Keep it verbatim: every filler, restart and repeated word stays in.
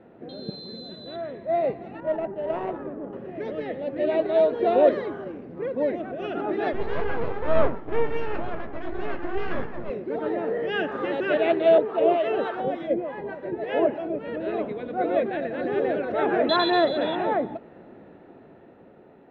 ¡Ey! ¡El lateral! ¡El lateral no offside! ¡Voy! ¡Lateral no offside! Dale, que igual lo pegó. Dale, dale, dale. ¡Dale!